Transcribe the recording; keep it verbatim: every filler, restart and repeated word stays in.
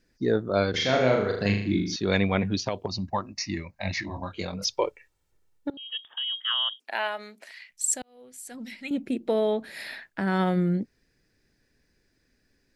give a shout out or a thank you to anyone whose help was important to you as you were working on this book? Um, so, so many people, um,